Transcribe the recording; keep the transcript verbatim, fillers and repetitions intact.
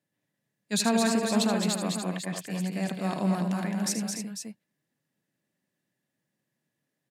Jos haluaisit osallistua podcastiin ja kertoa oman tarinasi,